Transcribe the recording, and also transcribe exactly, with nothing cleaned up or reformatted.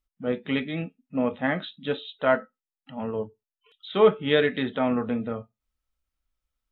By clicking no thanks, just start download. So here it is downloading the